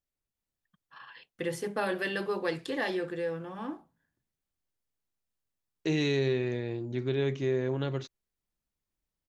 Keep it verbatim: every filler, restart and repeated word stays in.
Pero si es para volver loco a cualquiera, yo creo, ¿no? Eh, yo creo que una persona